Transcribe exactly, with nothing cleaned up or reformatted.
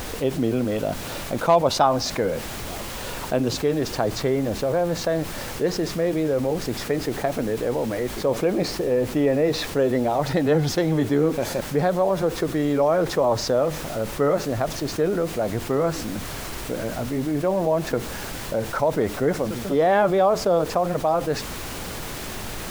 eight millimeter and copper sounds good. And the skin is titanium. So I'm saying this is maybe the most expensive cabinet ever made. So Fleming's uh, D N A is spreading out in everything we do. We have also to be loyal to ourselves. A person has to still look like a person. Uh, we, we don't want to uh, copy Griffon. Yeah, we're also talking about this